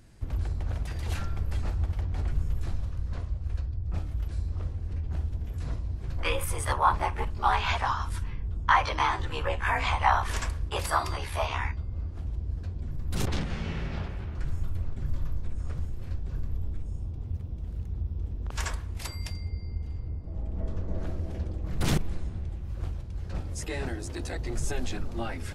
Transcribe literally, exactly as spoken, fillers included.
This is the one that ripped my head off. I demand we rip her head off. It's only fair. Scanners detecting sentient life.